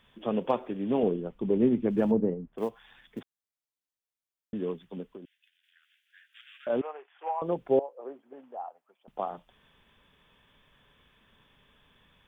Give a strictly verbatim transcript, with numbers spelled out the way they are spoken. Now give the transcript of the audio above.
fanno parte di noi, arcobaleni che abbiamo dentro, che sono meravigliosi come quelli. Allora il suono può risvegliare questa parte.